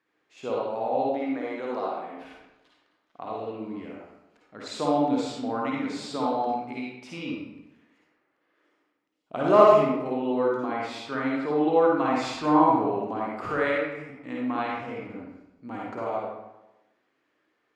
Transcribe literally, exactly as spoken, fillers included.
shall all be made alive. Alleluia. Our psalm this morning is Psalm eighteen. I love you, O Lord, my strength, O Lord, my stronghold, my crag and my haven, my God.